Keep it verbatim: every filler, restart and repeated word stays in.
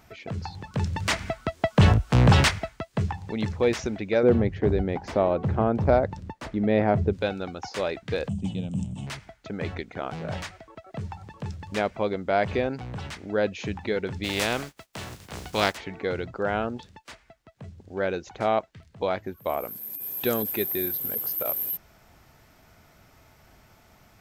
When you place them together, make sure they make solid contact. You may have to bend them a slight bit to get them to make good contact. Now plug them back in. Red should go to V M, black should go to ground. Red is top, black is bottom. Don't get these mixed up.